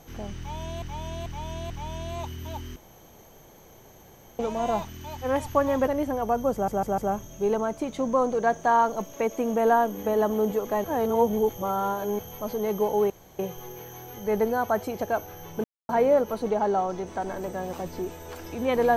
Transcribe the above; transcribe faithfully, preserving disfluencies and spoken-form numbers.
Untuk marah. Respon yang Bella ni sangat bagus lah, lah, lah, lah. Bila makcik cuba untuk datang, petting Bella, Bella menunjukkan, I know who, maksudnya go away. Dia dengar pakcik cakap benda bahaya, lepas tu dia halau, dia tak nak dengar dengan pakcik. Ini adalah